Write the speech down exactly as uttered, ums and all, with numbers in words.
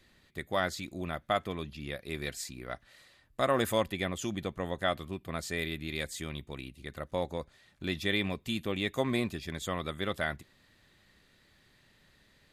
quasi una patologia eversiva. Parole forti che hanno subito provocato tutta una serie di reazioni politiche. Tra poco leggeremo titoli e commenti, e ce ne sono davvero tanti.